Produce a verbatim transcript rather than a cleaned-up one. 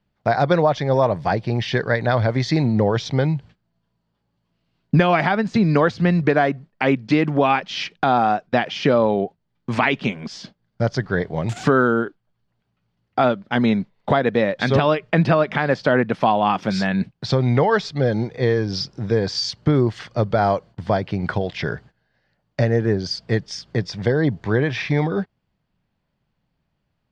Like, I've been watching a lot of Viking shit right now. Have you seen Norseman? No, I haven't seen Norseman, but I I did watch uh, that show Vikings. That's a great one. For, uh, I mean, quite a bit until so, it until it kind of started to fall off, and then. So Norseman is this spoof about Viking culture, and it is it's it's very British humor.